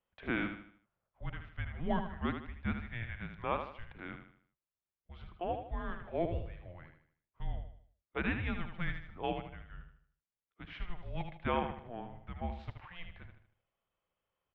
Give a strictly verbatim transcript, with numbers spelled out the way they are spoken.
Tim, who would have been more correctly designated as Master Tim, was an awkward hobbledehoy who, at any other place than Elbenduger, should have looked down upon the most supreme con-